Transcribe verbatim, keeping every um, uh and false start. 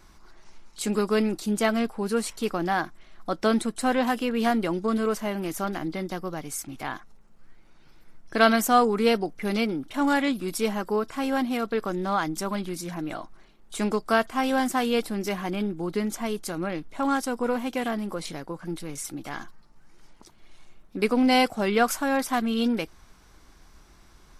중국은 긴장을 고조시키거나 어떤 조처를 하기 위한 명분으로 사용해선 안 된다고 말했습니다. 그러면서 우리의 목표는 평화를 유지하고 타이완 해협을 건너 안정을 유지하며 중국과 타이완 사이에 존재하는 모든 차이점을 평화적으로 해결하는 것이라고 강조했습니다. 미국 내 권력 서열 삼 위인 맥